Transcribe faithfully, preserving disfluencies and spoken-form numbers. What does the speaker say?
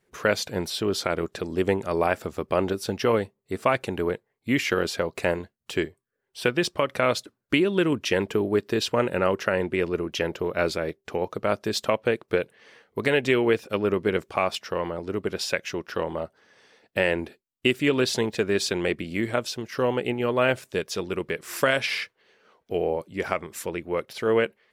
pressed and suicidal to living a life of abundance and joy, if I can do it, you sure as hell can too. So this podcast, be a little gentle with this one, and I'll try and be a little gentle as I talk about this topic, but we're going to deal with a little bit of past trauma, a little bit of sexual trauma, and if you're listening to this and maybe you have some trauma in your life that's a little bit fresh, or you haven't fully worked through it,